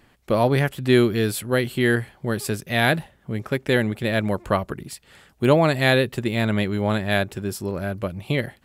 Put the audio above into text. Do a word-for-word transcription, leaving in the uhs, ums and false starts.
But all we have to do is right here where it says add, we can click there and we can add more properties. We don't want to add it to the animate, we want to add to this little add button here.